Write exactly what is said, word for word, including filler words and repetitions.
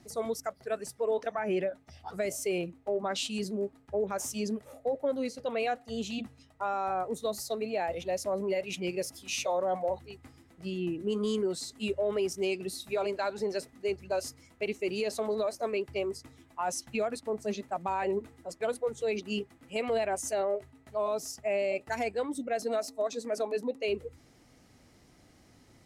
somos capturadas por outra barreira, vai ser ou machismo, ou racismo, ou quando isso também atinge uh, os nossos familiares, né? São as mulheres negras que choram a morte de meninos e homens negros violentados dentro das periferias. Somos nós também que temos as piores condições de trabalho, as piores condições de remuneração. Nós é, carregamos o Brasil nas costas, mas ao mesmo tempo